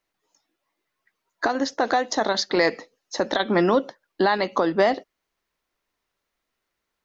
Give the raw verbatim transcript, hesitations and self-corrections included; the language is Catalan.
Cal destacar el xarrasclet, xatrac menut, l'ànec collbert i el xarop.